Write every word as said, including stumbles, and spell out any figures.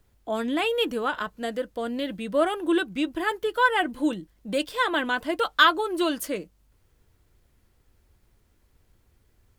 অনলাইনে দেওয়া আপনাদের পণ্যের বিবরণগুলো বিভ্রান্তিকর আর ভুল দেখে আমার মাথায় তো আগুন জ্বলছে।